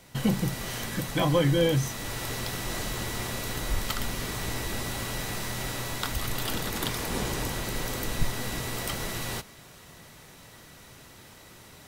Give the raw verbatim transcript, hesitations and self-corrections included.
Not like this.